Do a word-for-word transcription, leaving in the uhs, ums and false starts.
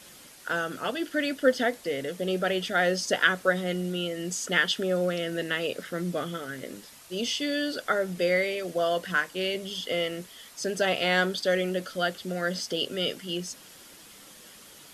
Um, I'll be pretty protected if anybody tries to apprehend me and snatch me away in the night from behind. These shoes are very well packaged, and since I am starting to collect more statement pieces,